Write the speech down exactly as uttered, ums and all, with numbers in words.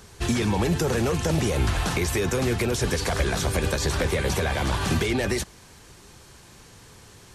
Y el momento Renault también. Este otoño que no se te escapen las ofertas especiales de la gama. Ven a des...